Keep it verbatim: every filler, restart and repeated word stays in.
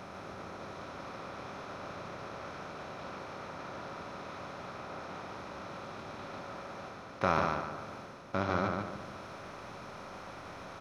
Tá. Aham.